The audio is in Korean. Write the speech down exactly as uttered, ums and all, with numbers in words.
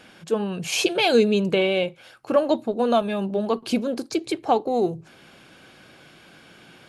좀 쉼의 의미인데 그런 거 보고 나면 뭔가 기분도 찝찝하고